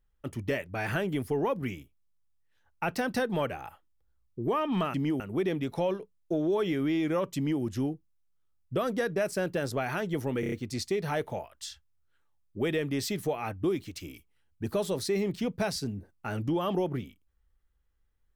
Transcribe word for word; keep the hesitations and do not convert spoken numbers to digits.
to death by hanging for robbery. Attempted murder. One man wey dem dey call Owoyewe Rotimi Ojo don get death sentence by hanging from Ekiti State High Court, wey dem dey sit for Ado Ekiti because of say him kill person and do armed robbery.